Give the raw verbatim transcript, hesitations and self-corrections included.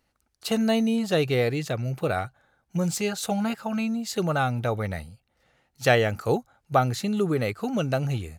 चेन्नाईनि जायगायारि जामुंफोरा मोनसे संनाय-खावनायनि सोमोनां दावबायनाय, जाय आंखौ बांसिन लुबैनायखौ मोनदांहोयो।